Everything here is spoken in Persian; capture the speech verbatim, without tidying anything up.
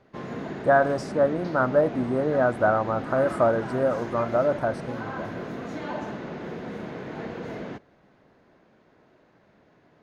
گردشگری منبع دیگری از درآمدهای خارجی اوگاندا را تشکیل می‌دهد.